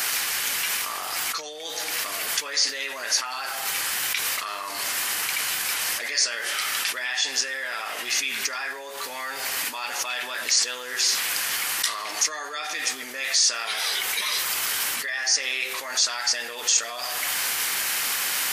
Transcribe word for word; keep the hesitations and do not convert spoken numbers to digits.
uh, cold, uh, twice a day when it's hot. Um, I guess our rations there, uh, we feed dry rolled corn, modified wet distillers. Um, for our roughage, we mix uh, grass hay, corn stalks, and oat straw.